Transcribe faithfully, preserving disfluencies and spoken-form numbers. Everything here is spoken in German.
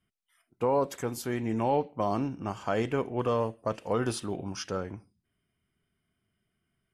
Dort kannst du in die Nordbahn nach Heide oder Bad Oldesloe umsteigen.